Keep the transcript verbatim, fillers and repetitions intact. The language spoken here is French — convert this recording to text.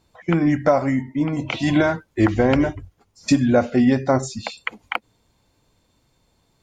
Qu'une lui parût inutile et vaine, s'il la payait ainsi.